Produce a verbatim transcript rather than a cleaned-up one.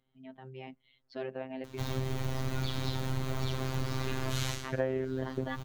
niño también, sobre todo en el episodio. Increíble.